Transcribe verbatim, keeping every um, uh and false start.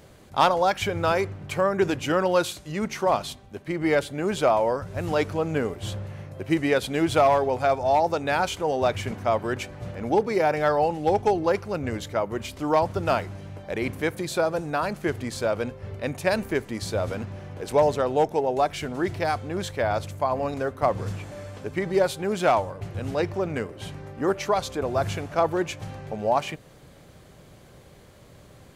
On election night, turn to the journalists you trust, the P B S NewsHour and Lakeland News. The P B S NewsHour will have all the national election coverage, and we'll be adding our own local Lakeland news coverage throughout the night at eight fifty-seven, nine fifty-seven, and ten fifty-seven, as well as our local election recap newscast following their coverage. The P B S NewsHour and Lakeland News, your trusted election coverage from Washington.